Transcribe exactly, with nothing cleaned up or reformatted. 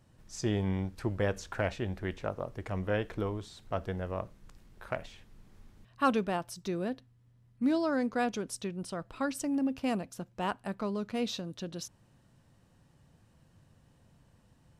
seen two bats crash into each other. They come very close, but they never crash. How do bats do it? Mueller and graduate students are parsing the mechanics of bat echolocation to dis-